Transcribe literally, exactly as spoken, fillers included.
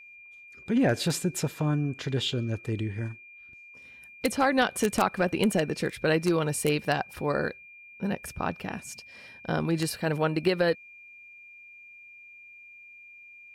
but yeah, it's just, it's a fun tradition that they do here. It's hard not to talk about the inside of the church, but I do want to save that for the next podcast. Um, we just kind of wanted to give a